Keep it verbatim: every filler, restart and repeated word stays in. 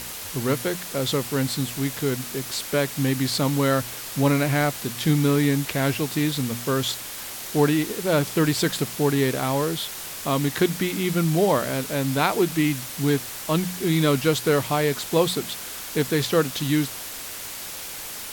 horrific. Uh, so, for instance, we could expect maybe somewhere one and a half to two million casualties in the first forty, uh, thirty-six to forty-eight hours. Um, it could be even more, and, and that would be with un, you know just their high explosives. If they started to use